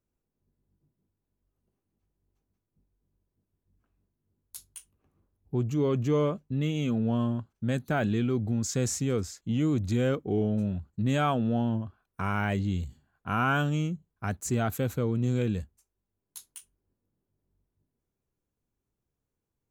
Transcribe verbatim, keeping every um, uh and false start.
Ojú ọjọ́ ní ìwọ̀n mẹ́tàlélógún Celsius yóò jẹ́ oòrùn ní àwọn ààyè àárín àti afẹ́fẹ́ onírẹ̀lẹ̀.